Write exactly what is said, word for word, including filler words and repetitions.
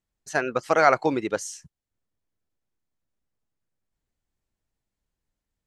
مثلا بتفرج على كوميدي بس.